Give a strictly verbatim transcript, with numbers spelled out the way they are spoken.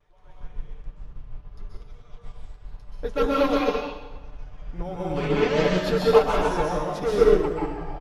Está bueno. No, hombre,